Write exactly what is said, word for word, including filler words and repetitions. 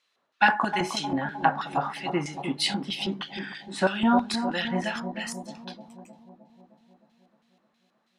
Paco Dessina, après avoir fait des études scientifiques, s'oriente vers les arts plastiques.